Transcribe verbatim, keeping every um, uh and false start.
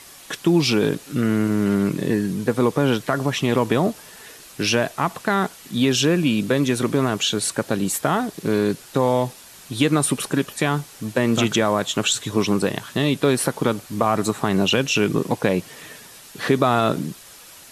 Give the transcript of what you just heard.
którzy mm, deweloperzy tak właśnie robią, że apka, jeżeli będzie zrobiona przez Catalysta, to jedna subskrypcja będzie tak. działać na wszystkich urządzeniach. Nie? I to jest akurat bardzo fajna rzecz, że okej, okay, chyba